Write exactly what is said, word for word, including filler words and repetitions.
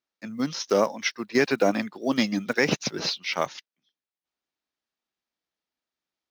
in Münster und studierte dann in Groningen Rechtswissenschaften.